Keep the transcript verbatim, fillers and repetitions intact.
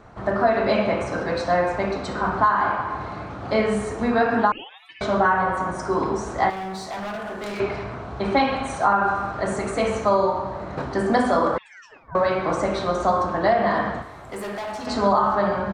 The code of ethics with which they're expected to comply is we work a lot with sexual violence in schools, and, and one of the big effects of a successful dismissal of rape or sexual assault of a learner is that that teacher will often